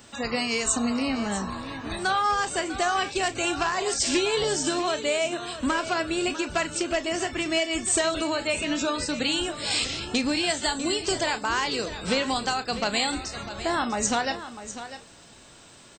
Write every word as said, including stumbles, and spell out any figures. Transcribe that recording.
Já ganhei essa menina. Nossa, então aqui ó, tem vários filhos do rodeio, uma família que participa desde a primeira edição do rodeio aqui no João Sobrinho. E gurias, dá muito trabalho vir montar o acampamento? Tá, mas olha...